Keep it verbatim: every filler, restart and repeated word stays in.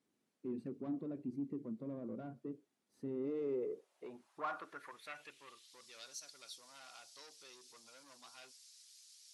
Yo sé cuánto la quisiste, cuánto la valoraste, sé en cuánto te esforzaste por, por llevar esa relación a, a tope y poner en lo más alto